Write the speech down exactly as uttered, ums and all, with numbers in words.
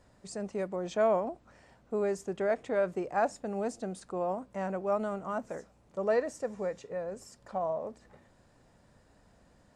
Cynthia Bourgeault, who is the director of the Aspen Wisdom School and a well-known author, the latest of which is called